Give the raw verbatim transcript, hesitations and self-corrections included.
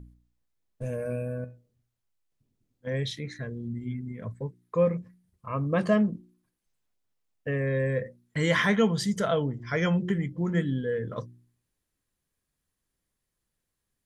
آه ماشي، خليني أفكر. عامة، آه هي حاجة بسيطة قوي، حاجة ممكن يكون ال... ال-